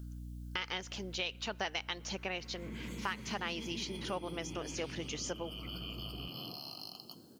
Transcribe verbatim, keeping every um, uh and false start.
It is conjectured that the integration factorization problem is not self-reducible.